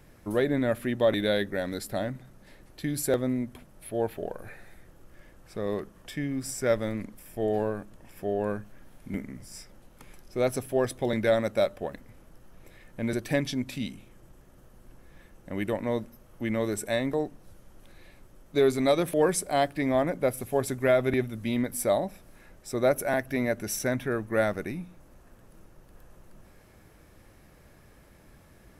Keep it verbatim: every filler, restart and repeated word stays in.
Right in our free body diagram this time, two seven four four. So two seven four four newtons. So that's a force pulling down at that point. And there's a tension T. And we don't know, we know this angle. There's another force acting on it. That's the force of gravity of the beam itself. So that's acting at the center of gravity.